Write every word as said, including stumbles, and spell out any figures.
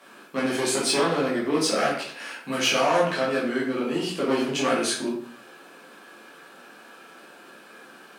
Manifestation oder Geburtsakt. Mal schauen, kann ja mögen oder nicht, aber ich wünsche ihm alles gut.